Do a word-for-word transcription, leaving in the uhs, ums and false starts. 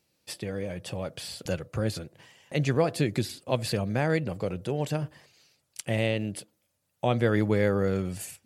stereotypes that are present. And you're right too, because obviously I'm married and I've got a daughter, and I'm very aware of